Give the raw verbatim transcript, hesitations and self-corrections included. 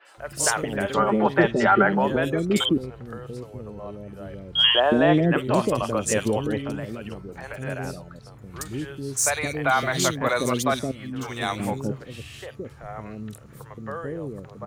Tämä on potentiaa megmondani. Jelenleg nem tartanak azért ott a legjobb federálok. Szerintem, és akkor ez most nagy csúnyán fog.